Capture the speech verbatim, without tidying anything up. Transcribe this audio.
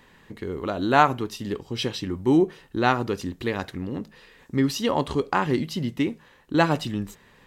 Donc euh, voilà, l'art doit-il rechercher le beau, l'art doit-il plaire à tout le monde, mais aussi entre art et utilité, l'art a-t-il une